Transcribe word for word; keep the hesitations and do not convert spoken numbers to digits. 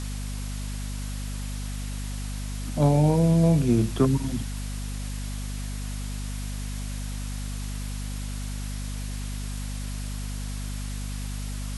Oh, gitu.